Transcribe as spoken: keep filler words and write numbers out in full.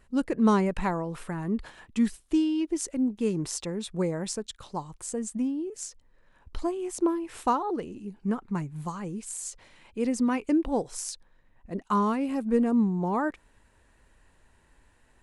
Look at my apparel, friend. Do thieves and gamesters wear such cloths as these? Play is my folly, not my vice. It is my impulse, and I have been a martyr.